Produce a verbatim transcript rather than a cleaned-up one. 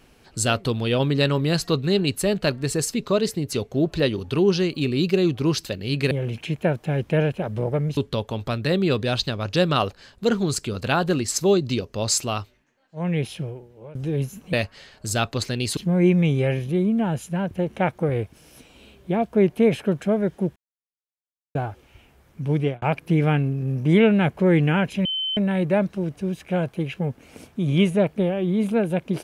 Zato mu je omiljeno mjesto dnevni centar gdje se svi korisnici okupljaju, druže ili igraju društvene igre. Je li čitav taj teret, a Boga mi... Tokom pandemije, objašnjava Džemal, vrhunski odradili svoj dio posla. Oni su... Ne, zaposleni su... Smo i mi, jer i nas, znate kako je. Jako je teško čovjeku da bude aktivan bilo na koji način. Na jedan put uskratiš mu i izlazak iz